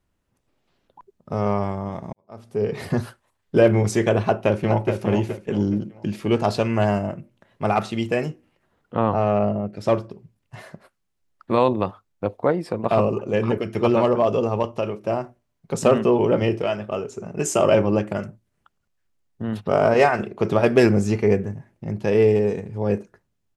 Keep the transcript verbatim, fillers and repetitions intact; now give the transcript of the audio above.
آه وقفت لعب موسيقى ده حتى في موقف طريف، ال- الفلوت عشان ما ما العبش بيه تاني. اه. آه كسرته. لا والله، طب كويس والله. اه والله، لان كنت كل مره بقعد اقول هبطل وبتاع. كسرته خطأ. ورميته يعني خالص، لسه قريب والله كمان. فيعني كنت بحب المزيكا جدا. انت ايه هوايتك؟